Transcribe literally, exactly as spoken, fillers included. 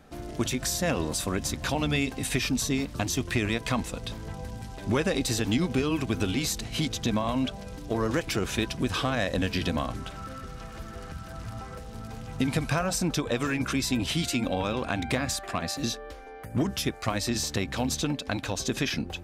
which excels for its economy, efficiency and superior comfort. Whether it is a new build with the least heat demand or a retrofit with higher energy demand. In comparison to ever-increasing heating oil and gas prices, wood chip prices stay constant and cost-efficient.